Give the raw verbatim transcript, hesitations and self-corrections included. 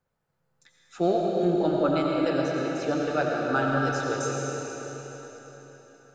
Fue un componente de la Selección de balonmano de Suecia.